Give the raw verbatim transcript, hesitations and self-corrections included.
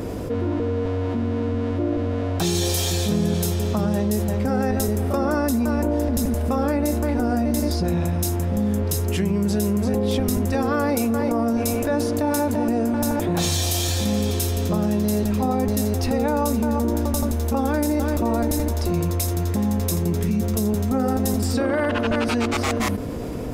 Find it kind of funny, find it kind of sad. The dreams in which I'm dying are the best I've ever had. Find it hard to tell you, find it hard to take. When people run in circles, it's